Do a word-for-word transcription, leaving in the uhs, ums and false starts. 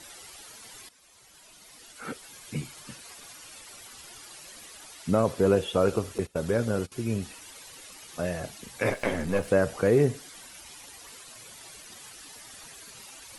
Não, pela história que eu fiquei sabendo, era o seguinte, é, nessa época aí,